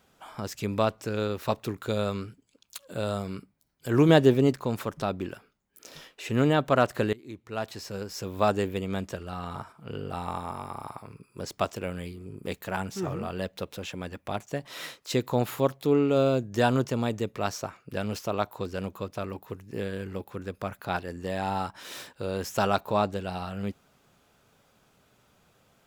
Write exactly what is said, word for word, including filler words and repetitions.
A schimbat uh, faptul că uh, lumea a devenit confortabilă. Și nu neapărat că le, îi place să, să vadă evenimente la, la spatele unui ecran sau mm-hmm. la laptop sau așa mai departe, ci confortul de a nu te mai deplasa, de a nu sta la cozi, de a nu căuta locuri, locuri de parcare, de a sta la coadă la anumite